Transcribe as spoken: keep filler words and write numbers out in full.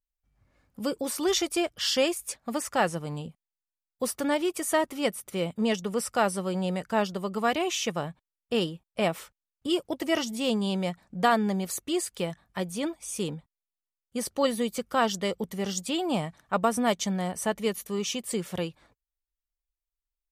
Вы услышите шесть высказываний. Установите соответствие между высказываниями каждого говорящего A, F и утверждениями, данными в списке один семь. Используйте каждое утверждение, обозначенное соответствующей цифрой,